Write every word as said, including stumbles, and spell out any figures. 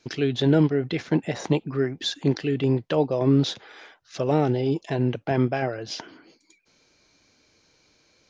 includes a number of different ethnic groups, including Dogons, Fulani and Bambaras.